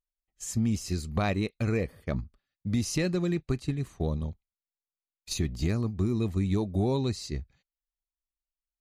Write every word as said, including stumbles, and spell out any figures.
с миссис Барри Рэкхэм беседовали по телефону. Все дело было в ее голосе.